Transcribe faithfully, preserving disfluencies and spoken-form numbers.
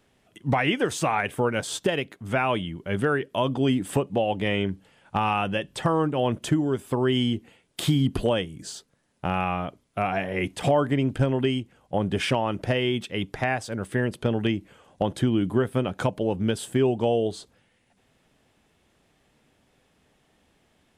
by either side for an aesthetic value, a very ugly football game uh, that turned on two or three key plays. Uh, uh, a targeting penalty on Deshaun Page, a pass interference penalty on Tulu Griffin, a couple of missed field goals.